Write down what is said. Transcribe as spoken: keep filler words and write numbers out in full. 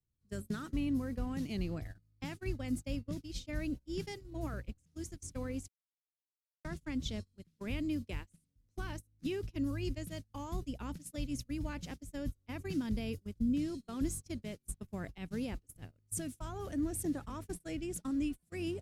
does not mean we're going anywhere. Every Wednesday, we'll be sharing even more exclusive stories from our friendship with brand new guests. Plus, you can revisit all the Office Ladies Rewatch episodes every Monday with new bonus tidbits before every episode. So follow and listen to Office Ladies on the free